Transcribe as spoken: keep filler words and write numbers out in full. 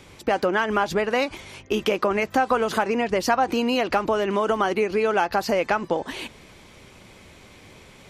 peatonal más verde y que conecta con los jardines de Sabatini, el Campo del Moro, Madrid Río, la Casa de Campo.